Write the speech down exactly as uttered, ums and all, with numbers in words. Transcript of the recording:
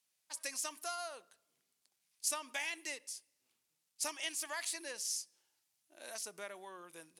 think some thug, some bandit, some insurrectionist. That's a better word than